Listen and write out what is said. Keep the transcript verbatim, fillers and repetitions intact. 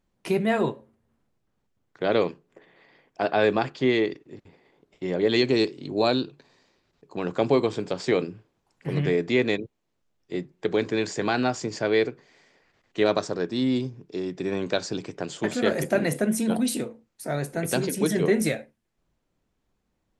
¿Qué me hago? Claro. A- además que eh, había leído que igual, como en los campos de concentración, cuando te Ujú. detienen, eh, te pueden tener semanas sin saber qué va a pasar de ti, eh, te tienen en cárceles que están Ah, claro, sucias, que están, tienen... están sin juicio, o sea, están Están sin, sin sin juicio. sentencia.